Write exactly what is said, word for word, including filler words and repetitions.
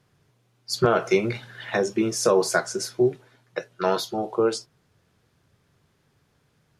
Smelting has been so successful that non-smokers